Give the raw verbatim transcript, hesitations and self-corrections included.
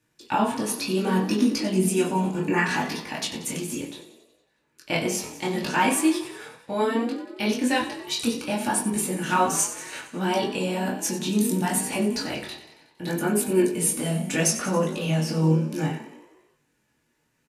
auf das Thema Digitalisierung und Nachhaltigkeit spezialisiert. Er ist Ende dreißig und ehrlich gesagt sticht er fast ein bisschen raus, weil er zu Jeans ein weißes Hemd trägt. Und ansonsten ist der Dresscode eher so, naja,